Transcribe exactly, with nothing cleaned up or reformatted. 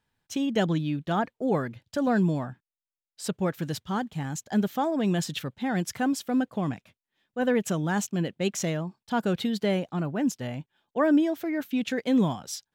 t w dot org to learn more. Support for this podcast and the following message for parents comes from McCormick. Whether it's a last-minute bake sale, Taco Tuesday on a Wednesday, or a meal for your future in-laws,